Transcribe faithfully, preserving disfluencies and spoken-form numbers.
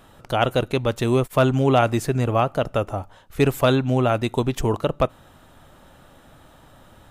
Car करके बचे हुए फल मूल आदि से निर्वाह करता था। फिर फल मूल आदि को भी छोड़कर